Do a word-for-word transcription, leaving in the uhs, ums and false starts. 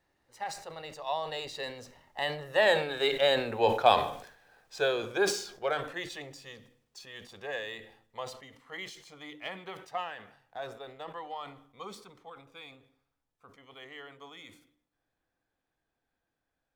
testimony to all nations, and then the end will come. So this, what I'm preaching to, to you today, must be preached to the end of time as the number one most important thing for people to hear and believe.